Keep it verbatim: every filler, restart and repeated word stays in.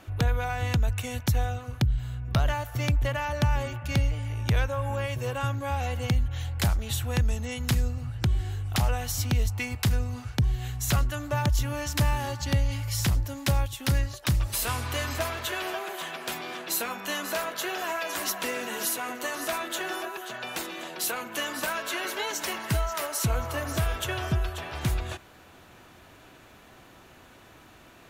Where I am, I can't tell, but I think that I like it. You're the way that I'm riding, got me swimming in you. All I see is deep blue. Something about you is magic. Something about you is something about you. Something about you has me spinning. Something about you. Something about you's mystical. Something about you.